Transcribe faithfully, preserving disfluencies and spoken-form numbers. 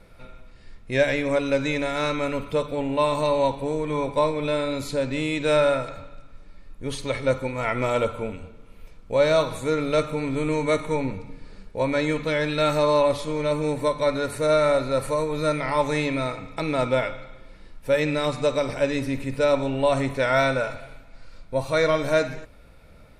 يا أيها الذين آمنوا اتقوا الله وقولوا قولا سديدا يصلح لكم أعمالكم ويغفر لكم ذنوبكم ومن يطع الله ورسوله فقد فاز فوزا عظيما. أما بعد، فإن أصدق الحديث كتاب الله تعالى، وخير الهدي